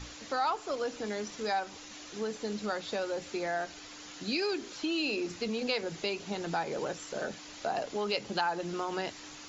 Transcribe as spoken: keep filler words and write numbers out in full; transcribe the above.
For also listeners who have listened to our show this year, you teased and you gave a big hint about your listserv, but we'll get to that in a moment.